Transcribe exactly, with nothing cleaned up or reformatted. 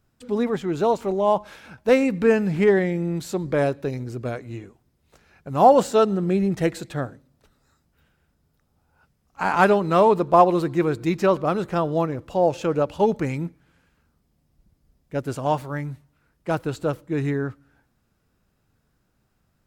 believers who are zealous for the law, they've been hearing some bad things about you. And all of a sudden the meeting takes a turn. I, I don't know, the Bible doesn't give us details, but I'm just kind of wondering if Paul showed up hoping, got this offering, got this stuff good here.